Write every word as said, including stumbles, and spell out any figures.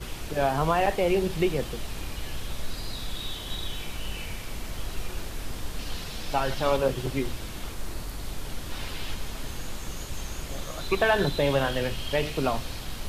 हमारे यहाँ तहरीक कुछ नहीं कहते। दाल चावल और घी कितना टाइम लगता है बनाने में वेज पुलाव?